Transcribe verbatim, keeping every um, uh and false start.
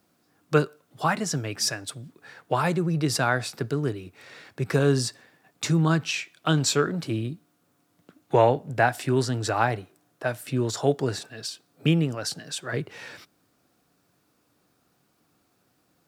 But why does it make sense? Why do we desire stability? Because too much uncertainty, well, that fuels anxiety. That fuels hopelessness, meaninglessness, right?